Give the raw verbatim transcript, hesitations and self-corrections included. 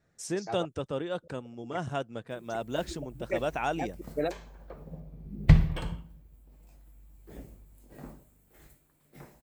بس انت انت طريقك كان ممهد، ما, كان ما قابلكش منتخبات عاليه.